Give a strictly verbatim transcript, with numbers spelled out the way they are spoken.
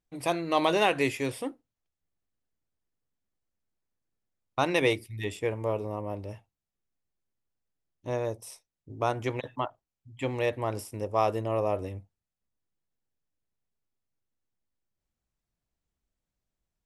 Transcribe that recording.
Sen normalde nerede yaşıyorsun? Ben de Beykin'de yaşıyorum bu arada normalde. Evet. Ben Cumhuriyet, Ma- Cumhuriyet Mahallesi'nde, Vadi'nin oralardayım.